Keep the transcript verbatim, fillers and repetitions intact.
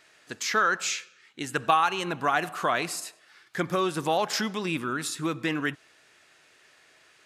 The church is the body and the bride of Christ, composed of all true believers who have been redeemed